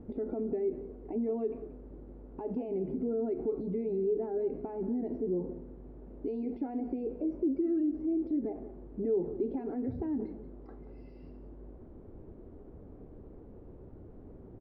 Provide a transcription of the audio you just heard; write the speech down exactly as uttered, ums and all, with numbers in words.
Her comes out, and you're like, again, and people are like, what are you doing? You ate that about five minutes ago. Then you're trying to say, it's the gooey centre bit. No, they can't understand.